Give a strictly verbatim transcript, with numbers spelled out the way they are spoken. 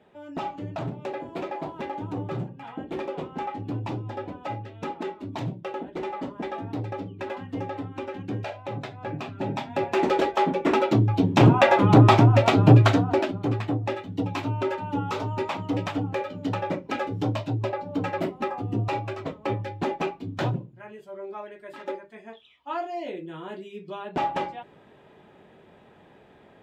कैसे कहते हैं, अरे नारी बाजा